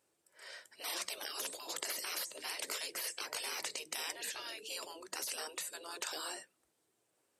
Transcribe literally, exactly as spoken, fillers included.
Nach dem Ausbruch des Ersten Weltkriegs erklärte die dänische Regierung das Land für neutral.